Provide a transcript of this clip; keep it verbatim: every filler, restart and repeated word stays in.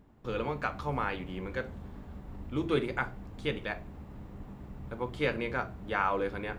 เผลอแล้วมันกลับเข้ามาอยู่ดีมันก็รู้ตัวดีอ่ะเครียดอีกแล้วแล้วพอเครียดนี้ก็ยาวเลยคราวนี้